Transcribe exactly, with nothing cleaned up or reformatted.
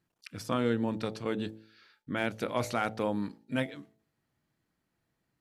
Ezt nagyon jól mondtad, hogy mert azt látom, ne,